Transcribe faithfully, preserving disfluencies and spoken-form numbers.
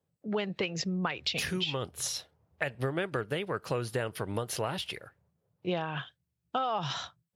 when things might change. Two months. And remember, they were closed down for months last year. Yeah. Oh,